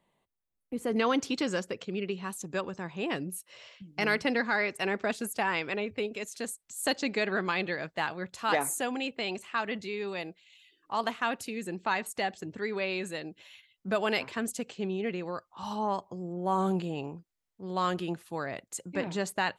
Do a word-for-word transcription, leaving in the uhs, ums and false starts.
He said, no one teaches us that community has to build with our hands mm-hmm. and our tender hearts and our precious time. And I think it's just such a good reminder of that. We're taught yeah. so many things, how to do and all the how-tos and five steps and three ways. And, but when it comes to community, we're all longing, longing for it. But yeah. just that